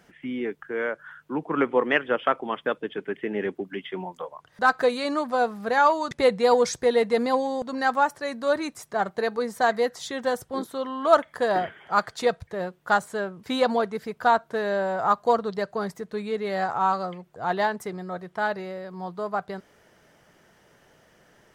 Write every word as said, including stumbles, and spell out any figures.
că lucrurile vor merge așa cum așteaptă cetățenii Republicii Moldova. Dacă ei nu vă vreau P D-ul și P L D M-ul, dumneavoastră îi doriți, dar trebuie să aveți și răspunsul lor că acceptă ca să fie modificat acordul de constituire a Alianței Minoritare Moldova pentru